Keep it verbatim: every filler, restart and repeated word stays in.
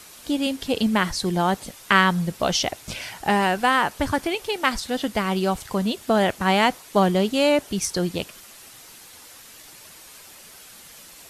گیریم که این محصولات امن باشه و به خاطر اینکه این محصولات رو دریافت کنید باید بالای بیست و یک